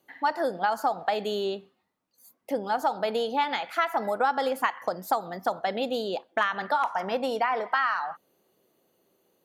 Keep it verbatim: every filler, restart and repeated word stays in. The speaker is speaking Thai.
ว่าถึงเราส่งไปดีถึงเราส่งไปดีแค่ไหนถ้าสมมุติว่าบริษัทขนส่งมันส่งไปไม่ดีปลามันก็ออกไปไม่ดีได้หรือเปล่า